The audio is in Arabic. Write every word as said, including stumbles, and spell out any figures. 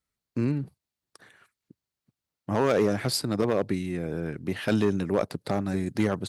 امم هو يعني حاسس ان ده بقى بي بيخلي ان الوقت بتاعنا يضيع